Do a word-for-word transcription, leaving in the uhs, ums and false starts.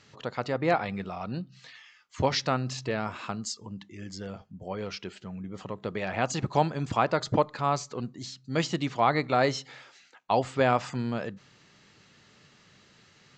Doktor Katja Beer eingeladen, Vorstand der Hans- und Ilse-Breuer-Stiftung. Liebe Frau Doktor Beer, herzlich willkommen im Freitagspodcast und ich möchte die Frage gleich aufwerfen.